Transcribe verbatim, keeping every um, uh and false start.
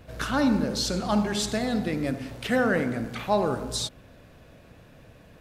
kindness and understanding and caring and tolerance.